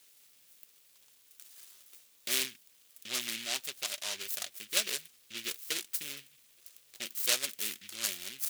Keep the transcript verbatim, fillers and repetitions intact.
And when we multiply all this out together, we get thirteen point seven eight grams